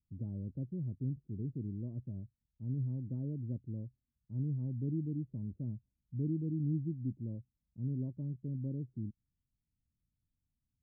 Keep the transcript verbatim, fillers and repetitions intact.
गायकाचे हातूंत फुडें सरिल्लो आसा आनी हांव गायक जातलों आनी हांव बरीं बरीं सॉंग्सां बरी बरी म्युजीक दितलों आनी लोकांक तें बरें फील